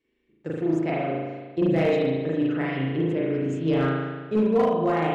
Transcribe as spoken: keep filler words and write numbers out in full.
the full-scale invasion of Ukraine in February this year. In what way